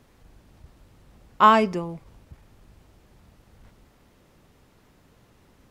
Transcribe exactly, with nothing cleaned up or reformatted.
idle